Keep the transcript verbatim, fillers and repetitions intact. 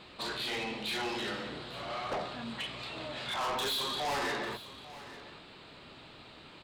Luther King Junior How disappointed